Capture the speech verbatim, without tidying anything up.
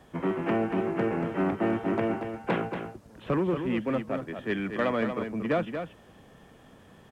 Saludos y buenas tardes. El programa En Profundidad